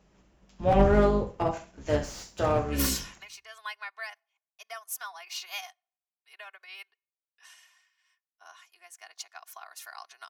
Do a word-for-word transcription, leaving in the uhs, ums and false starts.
Moral of the story. And if she doesn't like my breath, it don't smell like shit. You know what I mean? Uh, you guys gotta check out Flowers for Algernon.